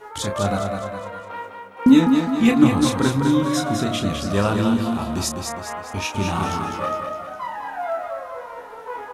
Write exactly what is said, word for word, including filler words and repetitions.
překladatel. Jednoho z prvních skutečně vzdělaných a vyspěštěnářů.